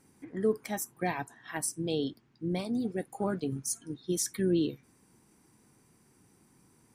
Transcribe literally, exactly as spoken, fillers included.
Lucas Grabbe has made many recordings in his career.